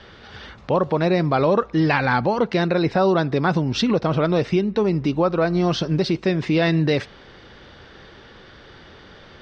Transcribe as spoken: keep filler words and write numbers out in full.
por poner en valor la labor que han realizado durante más de un siglo. Estamos hablando de ciento veinticuatro años de existencia en defensa